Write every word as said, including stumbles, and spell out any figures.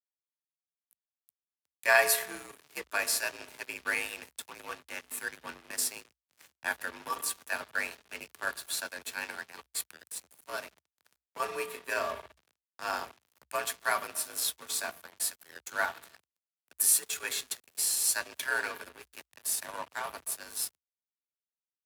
Guys who hit by sudden heavy rain, twenty-one dead, thirty-one missing. After months without rain, many parts of southern China are now experiencing flooding. One week ago, um, a bunch of provinces were suffering severe drought. But the situation took a sudden turn over the weekend as several provinces